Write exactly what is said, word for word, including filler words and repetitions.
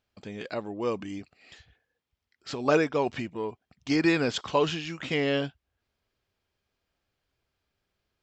I think it ever will be. So let it go, people. Get in as close as you can.